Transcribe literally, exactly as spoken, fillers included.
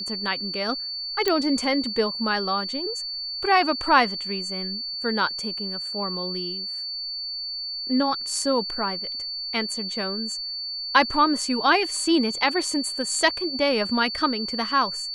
answered Nightingale. "I don't intend to bilk my lodgings, but I have a private reason for not taking a formal leave." "Not so private," answered Jones. "I promise you I have seen it ever since the second day of my coming to the house.